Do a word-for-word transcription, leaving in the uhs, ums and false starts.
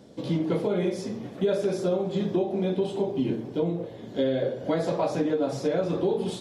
Química Forense e a seção de documentoscopia. Então, é, com essa parceria da CESA, todos os